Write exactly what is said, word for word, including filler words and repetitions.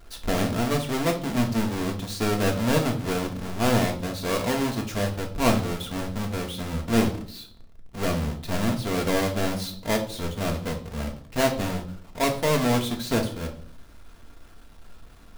this point, I must reluctantly deviate to say that men of rank and high office are always a trifle ponderous when conversing with ladies. Young lieutenants, or at all events officers not above the rank of captain, are far more successful